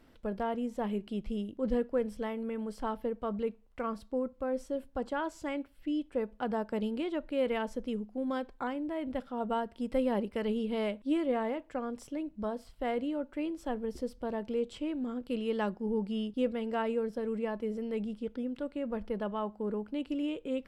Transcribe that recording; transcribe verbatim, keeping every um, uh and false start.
बर्दारी जाहिर की थी। उधर क्वींसलैंड में मुसाफिर पब्लिक ट्रांसपोर्ट पर सिर्फ पचास सेंट फी ट्रिप अदा करेंगे, जबकि रियासती हुकूमत आइंदा इंतखाबात की तैयारी कर रही है। ये रियायत ट्रांसलिंक बस, फेरी और ट्रेन सर्विसेज पर अगले छह माह के लिए लागू होगी। ये महंगाई और जरूरियात जिंदगी की कीमतों के बढ़ते दबाव को रोकने के लिए एक